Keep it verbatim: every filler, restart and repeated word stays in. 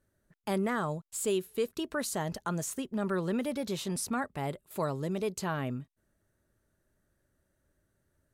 And now, save fifty percent on the Sleep Number Limited Edition Smart Bed for a limited time.